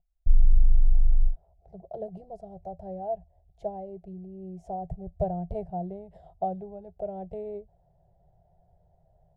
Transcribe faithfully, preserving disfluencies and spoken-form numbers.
मतलब अलग ही मज़ा आता था यार। चाय पीनी, साथ में पराठे खा लें, आलू वाले पराठे।